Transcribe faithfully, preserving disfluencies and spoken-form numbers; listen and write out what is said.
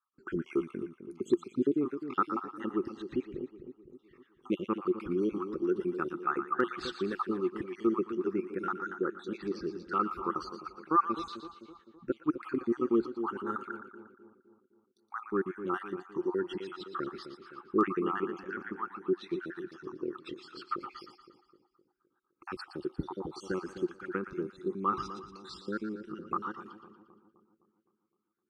contributing to security of God and with His people. We not only commune with the living God by grace, we not only commune with the living God by what Jesus has done for us on the cross, but we commune with one another. We're united to the Lord Jesus Christ. We're united to everyone who is united to the Lord Jesus Christ. That's what Paul says to the Corinthians, we must discern the body.